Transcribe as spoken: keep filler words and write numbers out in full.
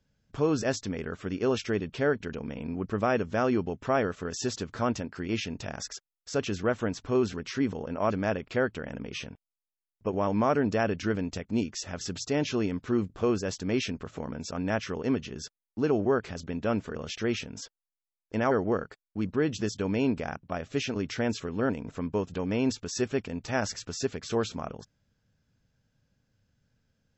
Pose Estimator for the illustrated character domain would provide a valuable prior for assistive content creation tasks, such as reference pose retrieval and automatic character animation. But while modern data-driven techniques have substantially improved pose estimation performance on natural images, little work has been done for illustrations. In our work, we bridge this domain gap by efficiently transfer learning from both domain-specific and task-specific source models.